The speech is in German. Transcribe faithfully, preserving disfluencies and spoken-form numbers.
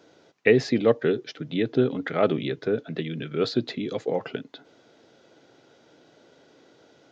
Elsie Locke studierte und graduierte an der University of Auckland.